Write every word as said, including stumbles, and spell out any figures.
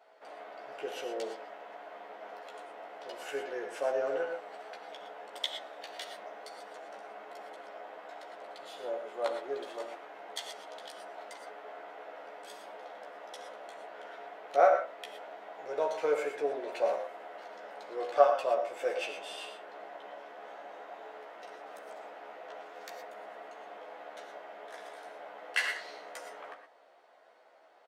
Get some fiddly and funny on it. This sound is rather good as well. But we're not perfect all the time. We're part-time perfectionists.